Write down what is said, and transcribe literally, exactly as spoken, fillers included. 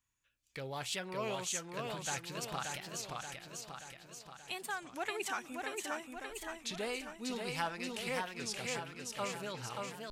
Go watch Young Royals. Young Royals. Come back to this podcast. This podcast. This podcast. This podcast. Anton, what are we talking about today? Today we will be having a character discussion of Wilhelm.